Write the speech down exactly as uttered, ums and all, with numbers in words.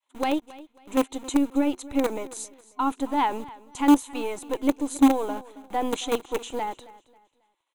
Wake drifted two great pyramids, after them ten spheres but little smaller than the shape which led.